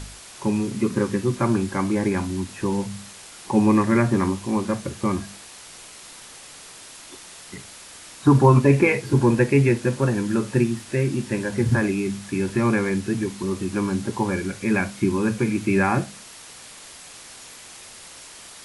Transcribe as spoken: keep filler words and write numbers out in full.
como yo creo que eso también cambiaría mucho cómo nos relacionamos con otras personas. Suponte que, suponte que yo esté, por ejemplo, triste y tenga que salir, si yo sea un evento, yo puedo simplemente coger el, el archivo de felicidad